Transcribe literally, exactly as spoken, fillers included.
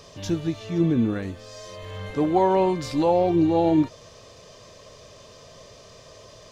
to the human race, the world's long, long